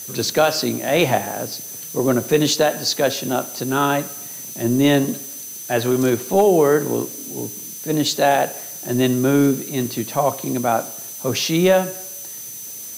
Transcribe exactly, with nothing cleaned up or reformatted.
discussing Ahaz. We're going to finish that discussion up tonight, and then as we move forward, we'll, we'll finish that and then move into talking about Hoshea.